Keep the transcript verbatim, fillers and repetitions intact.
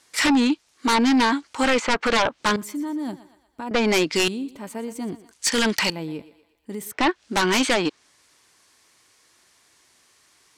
खामि मानोना फरायसाफोरा बांसिनानो बादायनाय गैयै थासारिजों सोलोंथाइ लायो। रिस्कआ बाङाय जायो।